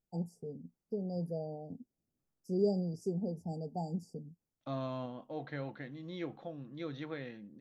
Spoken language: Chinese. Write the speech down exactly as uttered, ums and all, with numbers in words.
半裙，就那种职业女性会穿的半裙。呃，OK OK，你你有空，你有机会